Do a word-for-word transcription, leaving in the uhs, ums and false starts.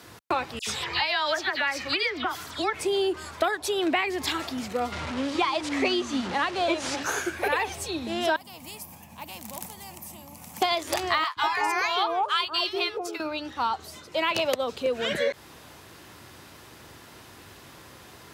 Hey, yo, what's up, guys? We did about fourteen, thirteen bags of Takis, bro. Mm-hmm. Yeah, it's crazy. And I gave, it's crazy. Yeah. So I gave these, I gave both of them two. Because yeah. at our school, I gave him two ring pops. And I gave a little kid one, too.